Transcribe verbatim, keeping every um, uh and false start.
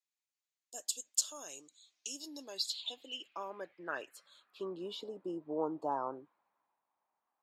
But with time, even the most heavily armoured knight can usually be worn down.